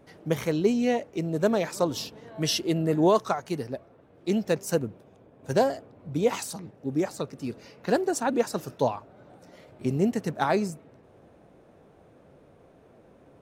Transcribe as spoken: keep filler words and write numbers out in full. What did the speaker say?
مخليه ان ده ما يحصلش، مش ان الواقع كده، لا انت السبب. فده بيحصل وبيحصل كتير. الكلام ده ساعات بيحصل في الطاعه، ان انت تبقى عايز